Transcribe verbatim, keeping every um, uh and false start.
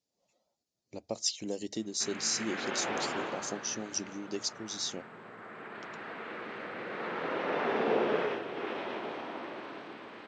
La particularité de celles-ci est qu'elles sont créées en fonction du lieu d'exposition.